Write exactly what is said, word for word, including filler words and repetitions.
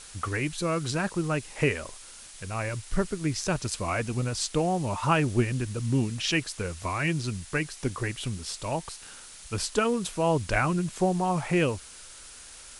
Grapes are exactly like hail, and I am perfectly satisfied that when a storm or high wind and the moon shakes their vines and breaks the grapes from the stalks, the stones fall down and form our hail.